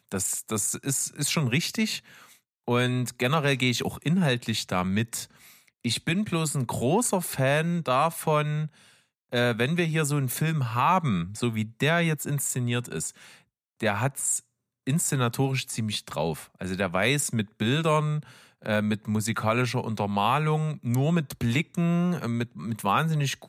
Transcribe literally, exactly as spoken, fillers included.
Das, das ist, ist schon richtig. Und generell gehe ich auch inhaltlich da mit. Ich bin bloß ein großer Fan davon, äh, wenn wir hier so einen Film haben, so wie der jetzt inszeniert ist, der hat's inszenatorisch ziemlich drauf. Also der weiß mit Bildern, äh, mit musikalischer Untermalung, nur mit Blicken, äh, mit, mit wahnsinnig